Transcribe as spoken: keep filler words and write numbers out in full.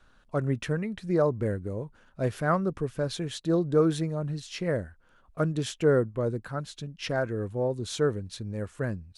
On returning to the albergo, I found the professor still dozing on his chair, undisturbed by the constant chatter of all the servants and their friends.